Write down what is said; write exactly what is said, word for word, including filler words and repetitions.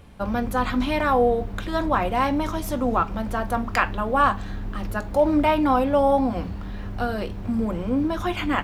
มันจะทำให้เราเคลื่อนไหวได้ไม่ค่อยสะดวกมันจะจำกัดแล้วว่าอาจจะก้มได้น้อยลงเออหมุนไม่ค่อยถนัด